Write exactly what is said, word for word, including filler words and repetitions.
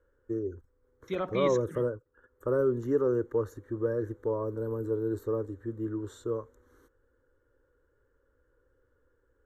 Sì. Ti Però rapisco. fare, farei un giro dei posti più belli, tipo andrei a mangiare nei ristoranti più di lusso.